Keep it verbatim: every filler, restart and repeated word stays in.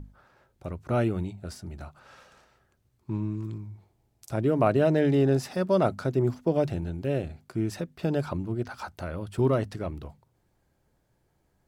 바로 브라이오니였습니다. 음, 다리오 마리아넬리는 세 번 아카데미 후보가 됐는데 그 세 편의 감독이 다 같아요. 조 라이트 감독.